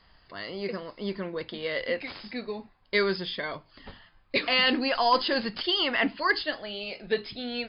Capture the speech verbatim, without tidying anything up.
But you can you can wiki it. It's Google. It was a show. And we all chose a team, and fortunately, the team